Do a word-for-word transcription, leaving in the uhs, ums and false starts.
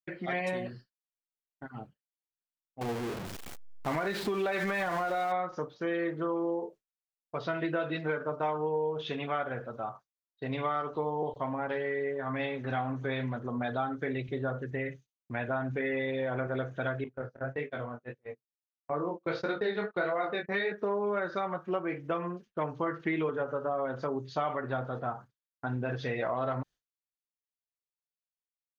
कि अच्छा मैं जी। हाँ, और हमारी स्कूल लाइफ में हमारा सबसे जो पसंदीदा दिन रहता था वो शनिवार रहता था। शनिवार को हमारे हमें ग्राउंड पे मतलब मैदान पे लेके जाते थे। मैदान पे अलग-अलग तरह की कसरतें करवाते थे और वो कसरतें जब करवाते थे तो ऐसा मतलब एकदम कम्फर्ट फ़ील हो जाता था, ऐसा उत्साह बढ़ जाता था अंदर से और हम